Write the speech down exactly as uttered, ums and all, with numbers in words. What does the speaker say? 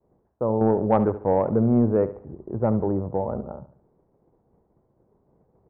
so wonderful. The music is unbelievable in that.